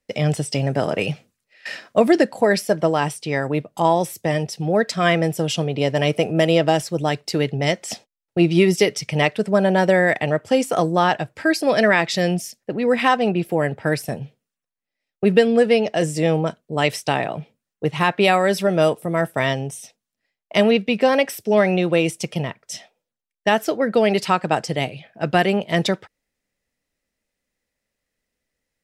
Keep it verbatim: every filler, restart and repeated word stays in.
and sustainability. Over the course of the last year, we've all spent more time in social media than I think many of us would like to admit. We've used it to connect with one another and replace a lot of personal interactions that we were having before in person. We've been living a Zoom lifestyle with happy hours remote from our friends, and we've begun exploring new ways to connect. That's what we're going to talk about today, a budding enterprise.